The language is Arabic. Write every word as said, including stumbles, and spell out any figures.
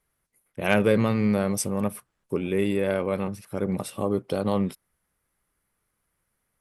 يعني انا دايما مثلا وانا في الكليه وانا مثلا خارج مع اصحابي بتاع نقعد